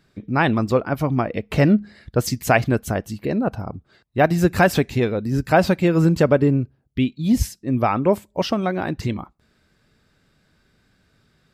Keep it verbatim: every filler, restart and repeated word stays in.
Nein, man soll einfach mal erkennen, dass die Zeichen der Zeit sich geändert haben. Ja, diese Kreisverkehre. Diese Kreisverkehre sind ja bei den B Is in Warndorf auch schon lange ein Thema.